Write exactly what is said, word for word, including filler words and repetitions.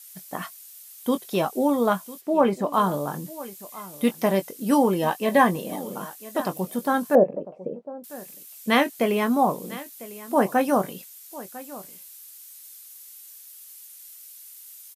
tutkija Ulla, puoliso Allan, tyttäret Julia ja Daniella, jota kutsutaan Pörriksi, näyttelijä Molly, poika Jori.